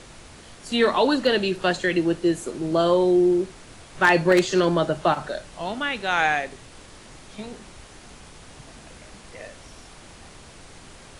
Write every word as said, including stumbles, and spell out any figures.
So you're always going to be frustrated with this low vibrational motherfucker. Oh my god. Can... Yes.